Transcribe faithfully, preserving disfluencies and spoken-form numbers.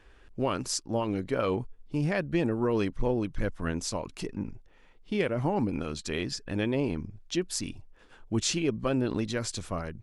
Once, long ago, he had been a roly-poly pepper and salt kitten. He had a home in those days and a name, Gypsy, which he abundantly justified.